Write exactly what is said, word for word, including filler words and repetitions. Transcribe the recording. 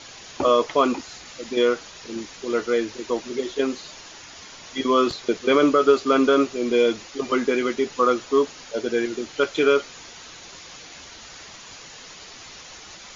uh, funds there in collateralized obligations. He was with Lehman Brothers London in the Global Derivative Products Group as a derivative structurer.